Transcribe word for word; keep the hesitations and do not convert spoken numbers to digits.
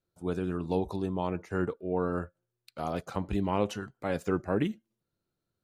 whether they're locally monitored or uh, like company monitored by a third party?